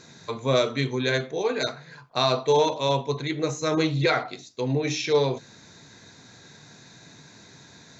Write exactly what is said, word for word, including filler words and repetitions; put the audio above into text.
в бік Гуляйполя, а то потрібна саме якість, тому що